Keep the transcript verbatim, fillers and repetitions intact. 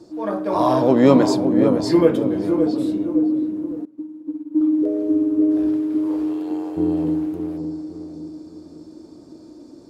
아, 그거 위험했습니다. 위험했어요. 위험했죠. 위험했어요.